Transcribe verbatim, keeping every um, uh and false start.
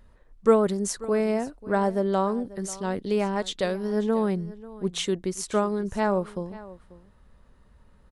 broad and square, rather long and slightly arched over the loin, which should be strong and powerful.